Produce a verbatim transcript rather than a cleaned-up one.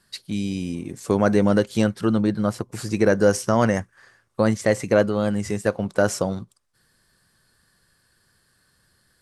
Acho que foi uma demanda que entrou no meio do nosso curso de graduação, né? Quando a gente está se graduando em ciência da computação.